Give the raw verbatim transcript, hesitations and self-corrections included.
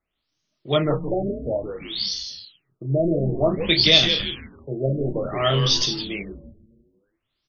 When the sun fell, the men were once again to render their arms to me.